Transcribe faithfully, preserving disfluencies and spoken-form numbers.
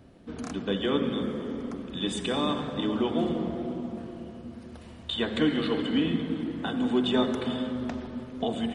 de Bayonne, l'Escar et Oloron, qui accueille aujourd'hui un nouveau diacre en vue